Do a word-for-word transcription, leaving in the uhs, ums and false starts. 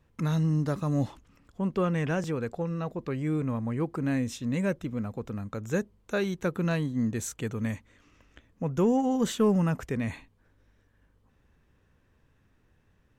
なんだかもう本当はね、ラジオでこんなこと言うのはもう良くないし、ネガティブなことなんか絶対言いたくないんですけどね、もうどうしようもなくてね、